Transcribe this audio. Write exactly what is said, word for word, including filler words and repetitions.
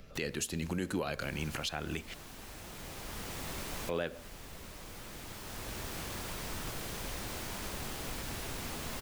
tietysti niin kuin nykyaikainen infrasälli.